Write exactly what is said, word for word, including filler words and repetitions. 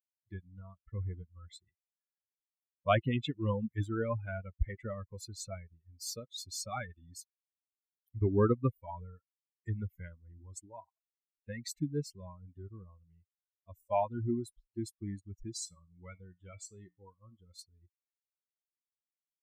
did not prohibit mercy. Like ancient Rome, Israel had a patriarchal society. In such societies, the word of the father in the family was law. Thanks to this law in Deuteronomy, a father who was displeased with his son, whether justly or unjustly,